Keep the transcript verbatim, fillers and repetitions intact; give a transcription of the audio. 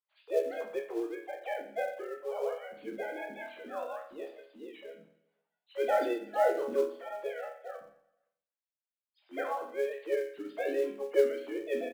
C'est bien déposé sa candidature pour avoir un club à la National Hockey Association. C'est dans les deux autres trente et un temps. Si on dit que tout ça ligne pour que M. Emmett